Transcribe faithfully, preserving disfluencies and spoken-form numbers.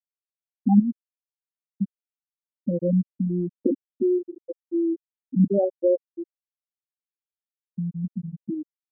seventy, sixty, eighty,